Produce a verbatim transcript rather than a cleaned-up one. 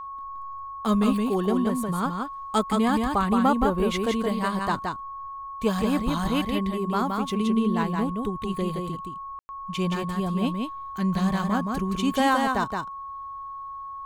અમે કોલંબસમાં અજ્ઞાત પાણીમાં પ્રવેશ કરી રહ્યા હતા ત્યારે ભારે ઠંડીમાં વીજળીની લાઈનો તૂટી ગઈ હતી, જેનાથી અમે અંધારામાં ધ્રુજી ગયા હતા.